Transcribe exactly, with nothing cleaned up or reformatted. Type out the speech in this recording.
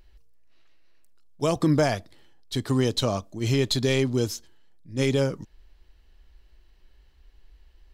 Welcome back to Career Talk. We're here today with Nada